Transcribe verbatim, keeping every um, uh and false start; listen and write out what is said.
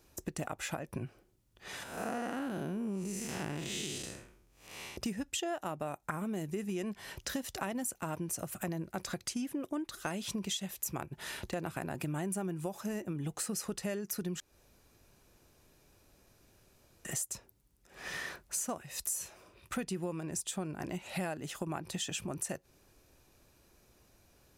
Bitte abschalten. Die hübsche, aber arme Vivian trifft eines Abends auf einen attraktiven und reichen Geschäftsmann, der nach einer gemeinsamen Woche im Luxushotel zu dem Sch- ist. Seufz. Pretty Woman ist schon eine herrlich romantische Schmonzette.